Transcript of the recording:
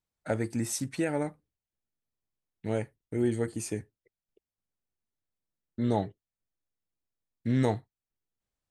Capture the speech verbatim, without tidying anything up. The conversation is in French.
Avec les six pierres, là? Ouais, oui, oui, je vois qui c'est. Non, non.